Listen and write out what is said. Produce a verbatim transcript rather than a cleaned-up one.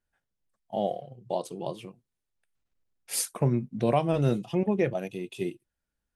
어, 맞아, 맞아. 그럼 너라면은 한국에 만약에 이렇게